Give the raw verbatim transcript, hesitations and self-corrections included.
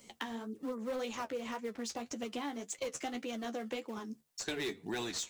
um, we're really happy to have your perspective again. It's it's going to be another big one. It's going to be a really